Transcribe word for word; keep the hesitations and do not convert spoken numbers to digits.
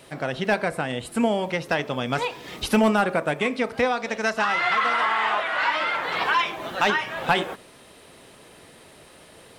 から日高さんへ質問をお受けしたいと思います、はい、質問のある方元気よく手を挙げてください。はい、どうぞ。はい、はい、はい、はい。